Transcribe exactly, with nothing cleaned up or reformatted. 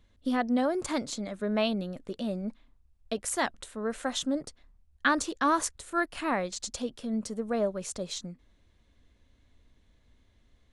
He had no intention of remaining at the inn, except for refreshment, and he asked for a carriage to take him to the railway station.